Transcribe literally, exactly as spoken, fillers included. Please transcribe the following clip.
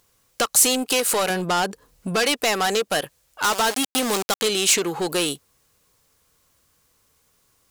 تقسیم کے فوراً بعد بڑے پیمانے پر آبادی کی منتقلی شروع ہو گئی۔